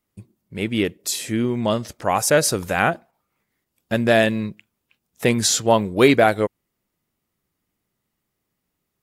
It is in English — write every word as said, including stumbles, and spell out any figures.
maybe a two month process of that. And then things swung way back over